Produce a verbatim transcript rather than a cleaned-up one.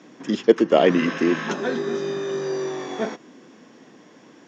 Ich hätte da eine Idee.